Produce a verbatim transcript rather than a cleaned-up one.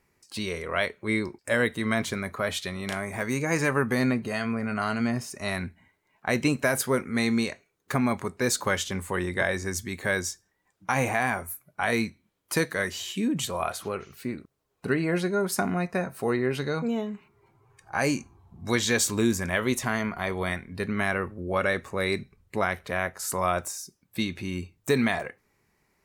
G A, right? We Eric, you mentioned the question, you know, have you guys ever been a Gambling Anonymous? And I think that's what made me come up with this question for you guys, is because I have. I took a huge loss, what, a few, three years ago, something like that, four years ago? Yeah. I was just losing every time I went. Didn't matter what I played, blackjack, slots, V P, didn't matter.